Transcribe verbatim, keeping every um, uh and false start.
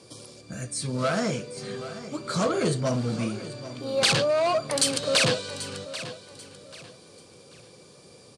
That's right. What color is Bumblebee? Yellow and blue.